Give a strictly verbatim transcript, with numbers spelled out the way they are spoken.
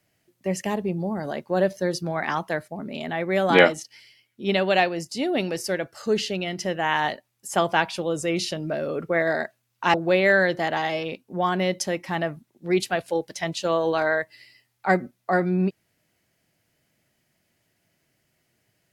there's got to be more. Like, what if there's more out there for me? And I realized, yeah. you know, what I was doing was sort of pushing into that self-actualization mode where I'm aware that I wanted to kind of reach my full potential or, or, or